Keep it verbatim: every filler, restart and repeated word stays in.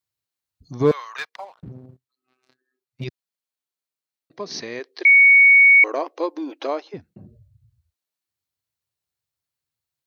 Vøle på, på seteret, vøla på butaket.